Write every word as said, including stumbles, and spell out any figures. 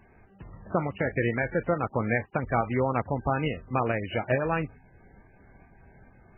Samo četiri meseca nakon nestanka aviona kompanije Malaysia Airlines,